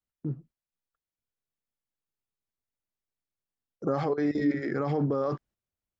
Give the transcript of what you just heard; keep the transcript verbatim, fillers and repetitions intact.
راحوا ايه؟ راحوا بقى